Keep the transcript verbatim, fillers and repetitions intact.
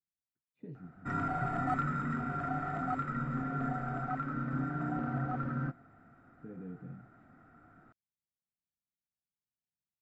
确实。对对对。